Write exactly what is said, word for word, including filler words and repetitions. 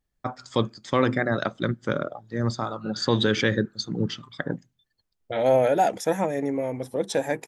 بتتفرج تتفرج يعني على افلام في اللي هي مثلا على منصات زي شاهد مثلا، واتش الحاجات دي؟ آه لا بصراحة يعني ما ما اتفرجتش على حاجات